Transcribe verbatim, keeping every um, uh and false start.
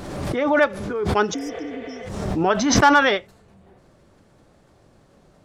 ये गोटे पंचायत मझी स्थान